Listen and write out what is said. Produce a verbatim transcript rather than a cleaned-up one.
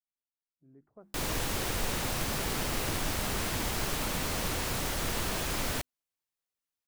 Les trois...